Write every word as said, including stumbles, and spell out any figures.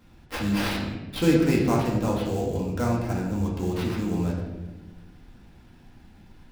嗯，所以可以发现到说，我们刚刚谈了那么多，其实我们